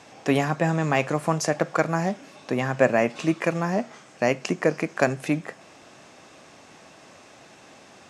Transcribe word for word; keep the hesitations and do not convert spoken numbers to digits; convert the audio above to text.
तो यहाँ पे हमें माइक्रोफोन सेटअप करना है, तो यहाँ पे राइट क्लिक करना है, राइट क्लिक करके कॉन्फ़िग